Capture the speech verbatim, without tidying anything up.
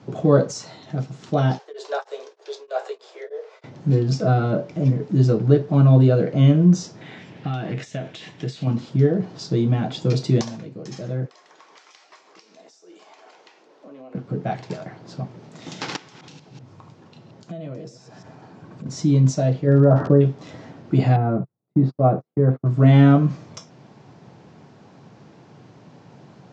ports have a flat. There's nothing. There's nothing here. There's uh, and there's a lip on all the other ends, uh, except this one here. So you match those two, and then they go together nicely when you want to put it back together. So, anyways, you can see inside here roughly, we have two slots here for RAM.